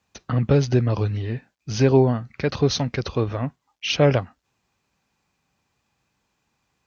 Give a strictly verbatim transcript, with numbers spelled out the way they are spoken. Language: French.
Impasse des Marronniers, zéro un, quatre cent quatre-vingts Chaleins